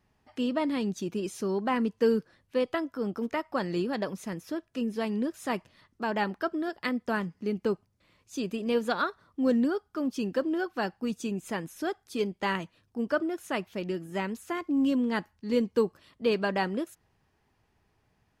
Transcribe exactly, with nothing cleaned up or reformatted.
Ký ban hành chỉ thị số ba mươi tư về tăng cường công tác quản lý hoạt động sản xuất kinh doanh nước sạch, bảo đảm cấp nước an toàn, liên tục. Chỉ thị nêu rõ, nguồn nước, công trình cấp nước và quy trình sản xuất, truyền tải, cung cấp nước sạch phải được giám sát nghiêm ngặt, liên tục để bảo đảm nước